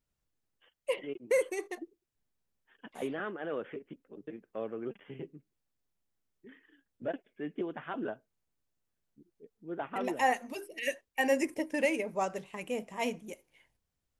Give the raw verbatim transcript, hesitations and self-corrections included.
اي نعم انا وافقتك، قلت لك اه الراجل خاين. بس انت متحامله، متحامله. لا بص، انا ديكتاتورية في بعض الحاجات عادي يعني.